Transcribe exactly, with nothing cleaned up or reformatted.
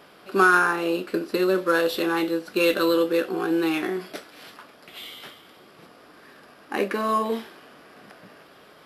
My concealer brush and I just get a little bit on there. I go